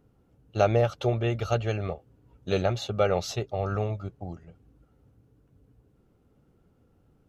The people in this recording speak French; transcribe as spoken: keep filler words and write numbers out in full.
La mer tombait graduellement, les lames se balançaient en longues houles.